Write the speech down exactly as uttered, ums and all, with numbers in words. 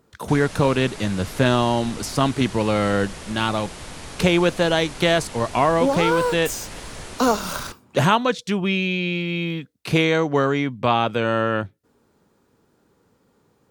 queer-coded in the film. Some people are not okay with it, I guess, or are okay what? with it. Ugh. How much do we care, worry, bother